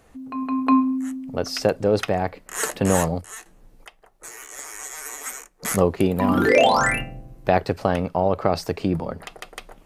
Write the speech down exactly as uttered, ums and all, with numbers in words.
Let's set those back to normal. Low key, now I'm back to playing all across the keyboard.